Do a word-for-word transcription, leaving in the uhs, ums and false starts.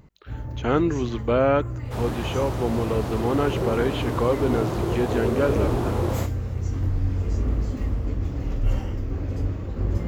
چند روز بعد پادشاه با ملازمانش برای شکار به نزدیکی جنگل رفتند.